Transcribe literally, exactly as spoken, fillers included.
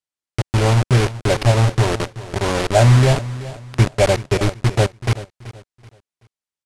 desplazados sobre Groenlandia sin características físicas.